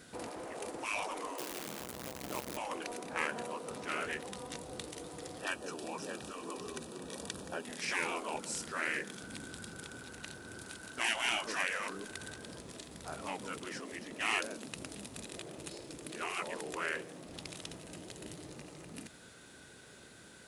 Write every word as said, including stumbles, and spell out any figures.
And you shall not stray. Farewell, Trail. I hope that we shall meet again. You're on your way.